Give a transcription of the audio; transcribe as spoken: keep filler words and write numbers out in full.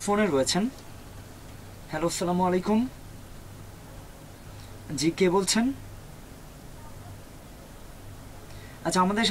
ফোনে রয়েছেন। হ্যালো, আসসালামু আলাইকুম। জি, কে বলছেন? আচ্ছা, আমাদের